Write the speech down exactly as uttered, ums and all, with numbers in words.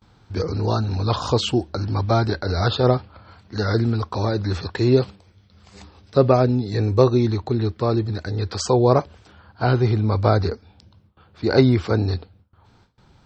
بعنوان ملخص المبادئ العشرة لعلم القواعد الفقهية. طبعا ينبغي لكل طالب أن يتصور هذه المبادئ في أي فن